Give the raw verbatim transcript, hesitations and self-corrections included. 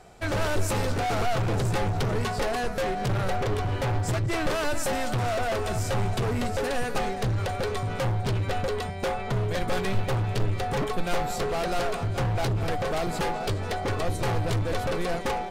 मेहरबानी जनाब सबाला डॉक्टर इकबाल साहब बहुत बहुत शुक्रिया।